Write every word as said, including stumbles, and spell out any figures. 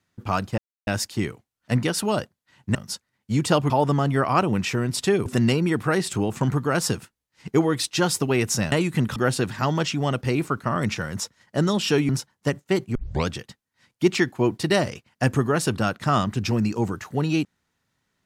podcast queue. And guess what? Now, you tell call them on your auto insurance too. The Name Your Price tool from Progressive. It works just the way it sounds. Now you can Progressive how much you want to pay for car insurance, and they'll show you that fit your budget. Get your quote today at progressive dot com to join the over twenty-eight